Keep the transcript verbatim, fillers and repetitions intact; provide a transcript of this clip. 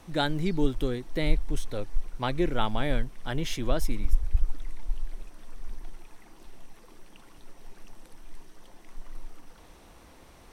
गांधी बोलतोय तें एक पुस्तक, मागीर रामायण आनी शिवा सिरीज.